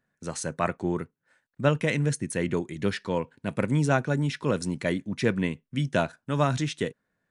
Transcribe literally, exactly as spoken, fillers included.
Zase parkour. Velké investice jdou i do škol. Na první základní škole vznikají učebny, výtah, nová hřiště.